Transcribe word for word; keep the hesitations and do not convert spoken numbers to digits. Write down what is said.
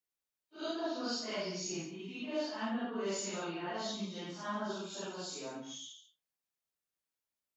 Totes les tesis científiques han de poder ser validades mitjançant les observacions.